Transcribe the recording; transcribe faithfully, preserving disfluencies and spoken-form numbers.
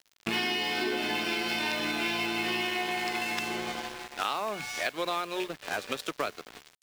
Now, Edward Arnold as Mister President.